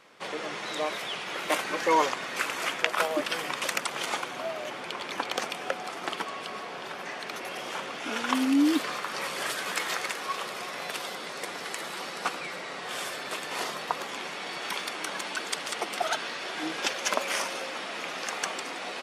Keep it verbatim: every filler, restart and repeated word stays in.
Nó cho rồi.